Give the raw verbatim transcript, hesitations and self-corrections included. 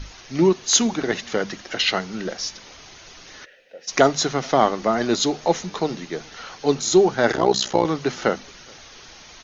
nur zu gerechtfertigt erscheinen lässt. Das ganze Verfahren war eine so offenkundige und so herausfordernde Ver